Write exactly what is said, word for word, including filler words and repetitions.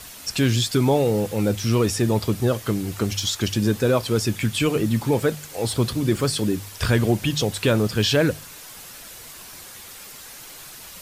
Parce que justement, on, on a toujours essayé d'entretenir, comme, comme je, ce que je te disais tout à l'heure, tu vois, cette culture. Et du coup, en fait, on se retrouve des fois sur des très gros pitchs, en tout cas à notre échelle.